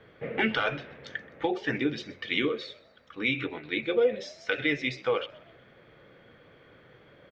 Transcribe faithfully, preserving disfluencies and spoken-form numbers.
Un tad pulksten divdesmit trijos līgava un līgavainis sagriezīs torni.